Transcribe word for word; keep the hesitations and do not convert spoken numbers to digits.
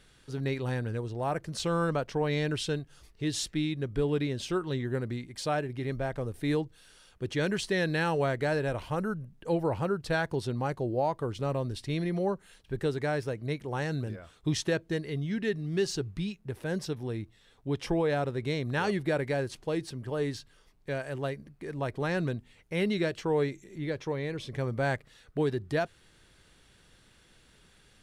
of Nate Landman. There was a lot of concern about Troy Anderson, his speed and ability, and certainly you're going to be excited to get him back on the field. But you understand now why a guy that had one hundred, over one hundred tackles in Michael Walker is not on this team anymore. It's because of guys like Nate Landman yeah. who stepped in, and you didn't miss a beat defensively with Troy out of the game. Now yeah. you've got a guy that's played some plays uh, and like like Landman, and you got Troy, you got Troy Anderson coming back. Boy, the depth